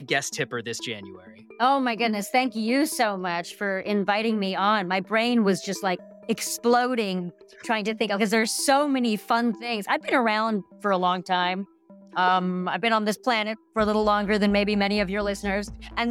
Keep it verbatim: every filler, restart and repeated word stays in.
guest tipper this January. Oh my goodness. Thank you so much for inviting me on. My brain was just like exploding trying to think, because there's so many fun things. I've been around for a long time. Um, I've been on this planet for a little longer than maybe many of your listeners. And